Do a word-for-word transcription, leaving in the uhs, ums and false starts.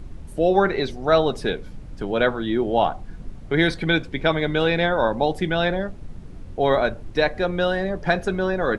Forward is relative to whatever you want. Who here is committed to becoming a millionaire or a multimillionaire or a decamillionaire, pentamillionaire, or a